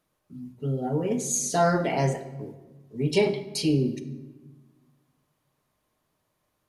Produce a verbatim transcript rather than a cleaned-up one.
Blois served as regent to